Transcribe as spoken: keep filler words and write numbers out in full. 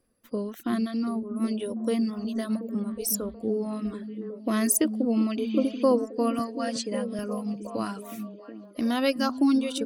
Ffe obufaanana obulungi okwenuuniramu ku mubisi oguwooma. Wansi ku bumuli kuliko obukoola obwa kiragala omukwafu. Emabega ku njuki